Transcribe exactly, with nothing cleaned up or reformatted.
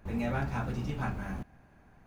เป็นไงบ้างครับอาทิตย์ที่ผ่านมา